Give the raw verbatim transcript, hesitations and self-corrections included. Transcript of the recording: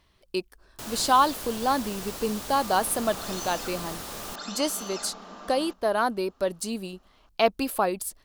ਇੱਕ ਵਿਸ਼ਾਲ ਫੁੱਲਾਂ ਦੀ ਵਿਭਿੰਨਤਾ ਦਾ ਸਮਰਥਨ ਕਰਦੇ ਹਨ, ਜਿਸ ਵਿੱਚ ਕਈ ਤਰ੍ਹਾਂ ਦੇ ਪਰਜੀਵੀ ਐਪੀਫਾਈਟਸ